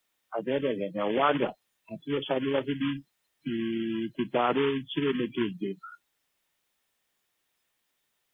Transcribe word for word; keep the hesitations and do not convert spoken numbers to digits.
agaragara nyawanda atinoshandira kudi kuti pare chiremekedzo